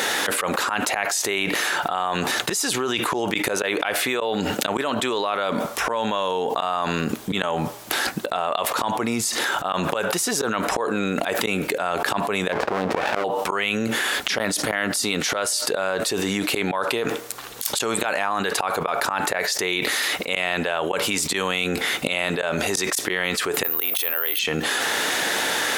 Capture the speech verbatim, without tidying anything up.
from Contact State. Um, this is really cool because I, I feel we don't do a lot of promo, um, you know, uh, of companies, um, but this is an important, I think, uh, company that's going to help bring transparency and trust uh, to the U K market. So we've got Alan to talk about Contact State and uh, what he's doing and um, his experience within lead generation.